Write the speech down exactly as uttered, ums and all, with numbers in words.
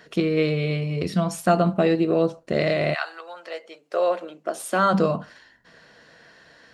che sono stata un paio di volte a Londra e dintorni in passato.